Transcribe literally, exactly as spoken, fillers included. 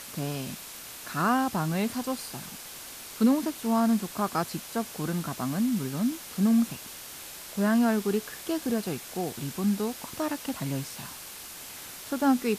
네, 가방을 사줬어요. 분홍색 좋아하는 조카가 직접 고른 가방은 물론 분홍색. 고양이 얼굴이 크게 그려져 있고 리본도 커다랗게 달려있어요. 초등학교